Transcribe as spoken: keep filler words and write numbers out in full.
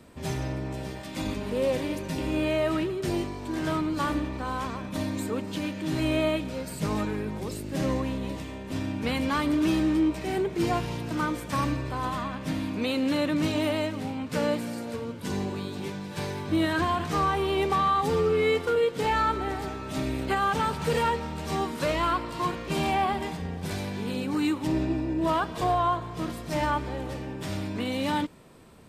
Berist eu i mitt landa, suci glädje, sorg och stroj. Men ein minten björt man stanta, minner med om böst och toj. Jag har heima ut i djäle, här allt grönt och väkor är. I ui hoa kåtor ställe, med en